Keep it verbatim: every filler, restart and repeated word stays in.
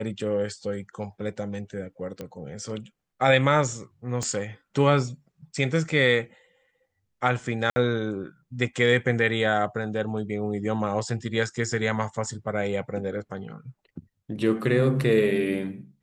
Yo estoy completamente de acuerdo con eso. Además, no sé, ¿tú has, sientes que al final de qué dependería aprender muy bien un idioma o sentirías que sería más fácil para ella aprender español? Yo creo que